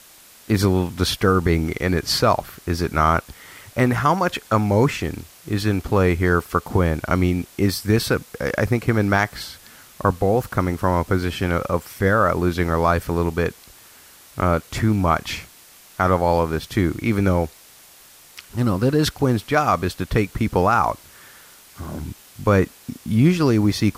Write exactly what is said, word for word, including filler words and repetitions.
is a little disturbing in itself, is it not? And how much emotion is in play here for Quinn? I mean, is this a... I think him and Max are both coming from a position of, of Farrah losing her life a little bit uh, too much out of all of this, too. Even though, you know, that is Quinn's job, is to take people out. Um, but usually we see